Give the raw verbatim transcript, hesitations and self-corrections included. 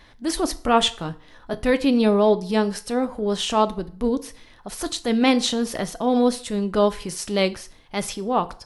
This was Proshka, a thirteen-year-old youngster who was shod with boots of such dimensions as almost to engulf his legs as he walked.